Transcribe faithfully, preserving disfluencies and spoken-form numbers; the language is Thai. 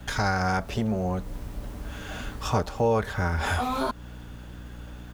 ค่ะพี่มดขอโทษค่ะ